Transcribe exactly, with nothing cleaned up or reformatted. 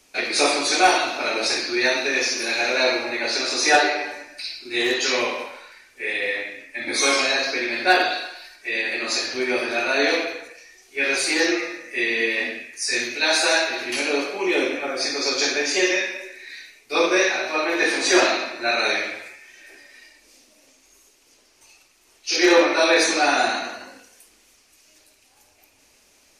Empezó a funcionar para los estudiantes de la carrera de comunicación social. De hecho, eh, empezó de manera experimental eh, en los estudios de la radio y recién eh, se emplaza el primero de julio de mil novecientos ochenta y siete, donde actualmente funciona la radio. Yo quiero contarles una,